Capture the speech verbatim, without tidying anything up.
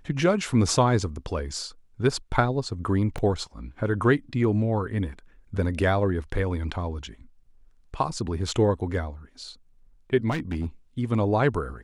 To judge from the size of the place, this palace of green porcelain had a great deal more in it than a gallery of paleontology, possibly historical galleries. It might be even a library.